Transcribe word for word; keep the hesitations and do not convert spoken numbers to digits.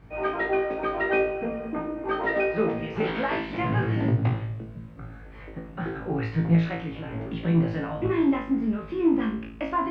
So, wir sind gleich fertig. Oh, es tut mir schrecklich leid. Ich bringe das in Ordnung. Nein, lassen Sie nur. Vielen Dank. Es war